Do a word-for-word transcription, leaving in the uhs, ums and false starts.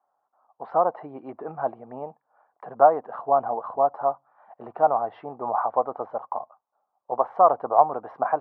وصارت هي إيد أمها اليمين ترباية إخوانها وإخواتها اللي كانوا عايشين بمحافظة الزرقاء. وبس صارت بعمر بسمح